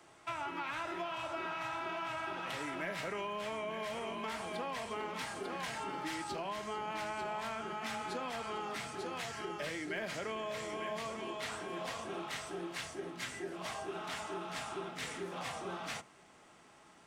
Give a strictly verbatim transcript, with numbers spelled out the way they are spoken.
اربابم ای مهر و مهتابم بیتابم بیتابم ای مهر و